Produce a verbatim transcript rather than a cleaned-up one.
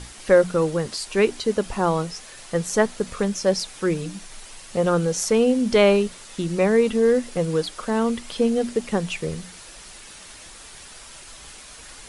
Ferko went straight to the palace and set the princess free, and on the same day he married her and was crowned king of the country.